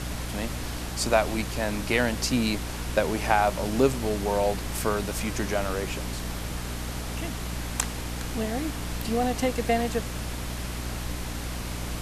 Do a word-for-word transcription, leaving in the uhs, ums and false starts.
so that we can guarantee that we have a livable world for the future generations. Okay. Larry, do you want to take advantage of